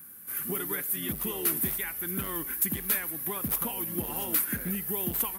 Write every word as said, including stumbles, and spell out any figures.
Where the rest of your clothes, they got the nerve to get mad when brothers call you a hoe. Negroes talking